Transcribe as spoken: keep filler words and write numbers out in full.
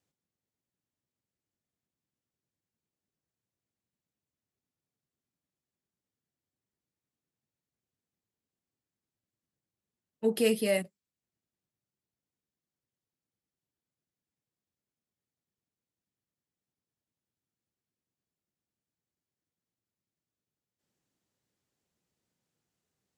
O que que é?